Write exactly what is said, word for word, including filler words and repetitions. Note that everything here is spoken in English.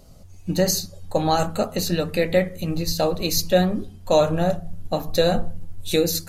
This comarca is located in the southeastern corner of the Uesca.